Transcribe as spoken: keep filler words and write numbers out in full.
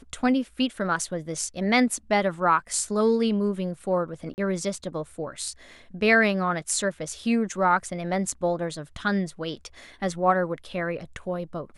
twenty feet from us was this immense bed of rock slowly moving forward with an irresistible force, bearing on its surface huge rocks and immense boulders of tons weight, as water would carry a toy boat.